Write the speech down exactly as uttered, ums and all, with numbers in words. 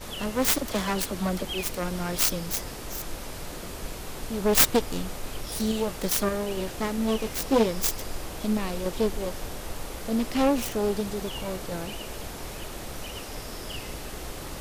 I was at the house of Monte Cristo on our sins. We were speaking, he of the sorrow your family had experienced, and I of your grief, when a carriage rolled into the courtyard.